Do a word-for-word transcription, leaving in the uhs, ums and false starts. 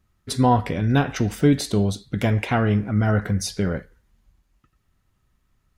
Market and natural food stores began carrying American Spirit.